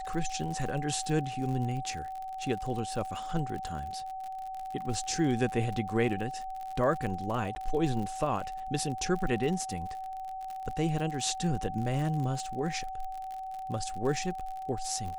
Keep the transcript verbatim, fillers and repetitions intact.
Christians had understood human nature, she had told herself a hundred times. It was true that they had degraded it, darkened light, poisoned thought, misinterpreted instinct, but they had understood that man must worship, must worship or sink.